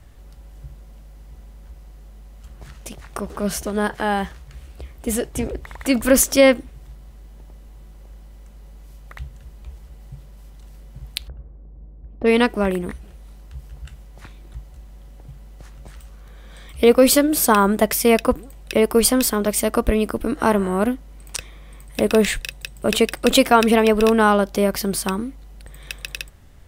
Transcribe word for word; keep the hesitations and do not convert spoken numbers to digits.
Ty kokos, to na E. Ty, ty, ty prostě... To jinak valí, no. Jelikož jsem sám, tak si jako... Jelikož jsem sám, tak si jako první koupím armor. Jelikož oček, očekávám, že na mě budou nálety, jak jsem sám.